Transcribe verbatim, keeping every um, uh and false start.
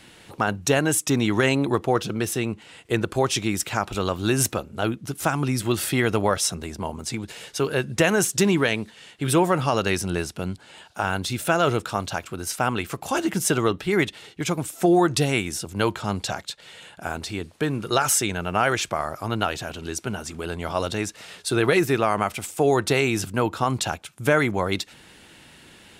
Man Dennis Dinny Ring reported missing in the Portuguese capital of Lisbon. Now, the families will fear the worst in these moments. He was, so uh, Dennis Dinny Ring, he was over on holidays in Lisbon and he fell out of contact with his family for quite a considerable period. You're talking four days of no contact. And he had been last seen in an Irish bar on a night out in Lisbon, as you will in your holidays. So they raised the alarm after four days of no contact. Very worried.